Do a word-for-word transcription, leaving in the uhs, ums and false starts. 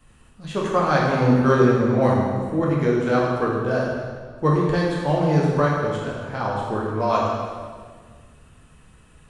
I shall try again early in the morning before he goes out for the day, for he takes only his breakfast at the house where he lodges.